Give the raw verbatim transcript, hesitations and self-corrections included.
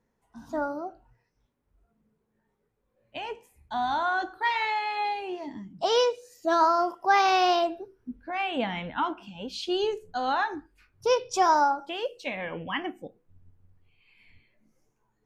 So it's a crayon. It's a crayon. Crayon. Okay, she's a teacher. Teacher. Wonderful.